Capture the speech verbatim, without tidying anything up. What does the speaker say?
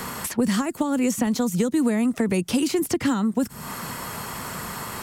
With high-quality essentials you'll be wearing for vacations to come with